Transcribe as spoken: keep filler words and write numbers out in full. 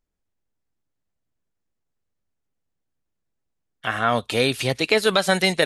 Ah, ok. Fíjate que eso es bastante interesante.